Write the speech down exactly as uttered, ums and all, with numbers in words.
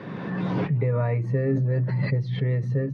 Devices with hysteresis